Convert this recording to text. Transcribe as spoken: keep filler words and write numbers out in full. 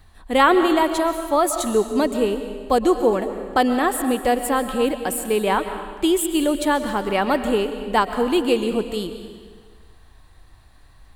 रामलीलाच्या first लुकमध्ये Padukone पन्नास मीटरचा घेर असलेल्या तीस किलोच्या घागऱ्यामध्ये दाखवली गेली होती.